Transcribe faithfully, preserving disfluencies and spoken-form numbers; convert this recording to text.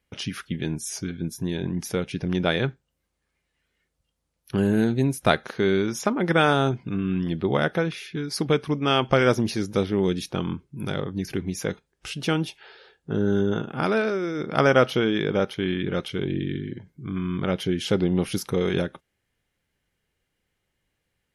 achievki, więc, więc nie, nic to raczej tam nie daje. Więc tak, sama gra nie była jakaś super trudna, parę razy mi się zdarzyło gdzieś tam w niektórych miejscach przyciąć, ale, ale raczej, raczej, raczej, raczej szedłem mimo wszystko jak